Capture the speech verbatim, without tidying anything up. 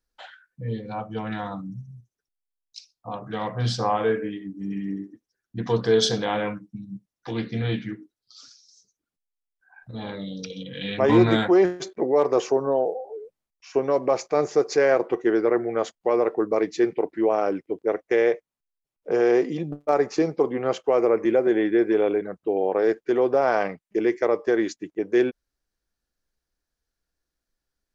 e là bisogna, allora, bisogna pensare di, di, di poter segnare un, un pochettino di più. Eh, Ma io di questo, guarda, sono, sono abbastanza certo che vedremo una squadra col baricentro più alto, perché eh, il baricentro di una squadra, al di là delle idee dell'allenatore, te lo dà anche le caratteristiche del